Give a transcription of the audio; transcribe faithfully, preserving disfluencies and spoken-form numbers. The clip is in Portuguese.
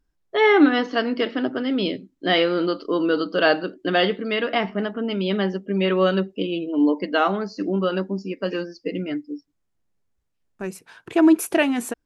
É, meu mestrado inteiro foi na pandemia. Né, eu, no- o meu doutorado, na verdade, o primeiro, é, foi na pandemia, mas o primeiro ano eu fiquei no lockdown, o segundo ano eu consegui fazer os experimentos. Pois. Porque é muito estranho essa